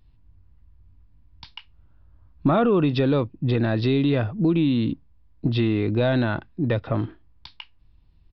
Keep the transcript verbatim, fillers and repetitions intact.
Marori jollof je Najeriya ɓuri je Ghana da kam.